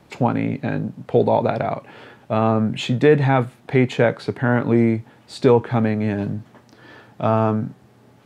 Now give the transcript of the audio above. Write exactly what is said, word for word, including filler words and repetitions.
twenty and pulled all that out. Um, she did have paychecks apparently still coming in. Um,